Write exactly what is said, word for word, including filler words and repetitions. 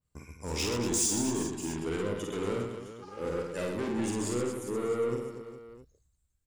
en Jeune aussi, et puis vous allez voir tout à l'heure, euh, Hervé, Louis-Joseph, euh,